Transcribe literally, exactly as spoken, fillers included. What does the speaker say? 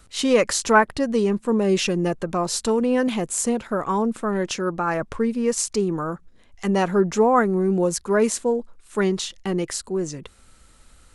She extracted the information that the Bostonian had sent her own furniture by a previous steamer and that her drawing room was graceful, French, and exquisite.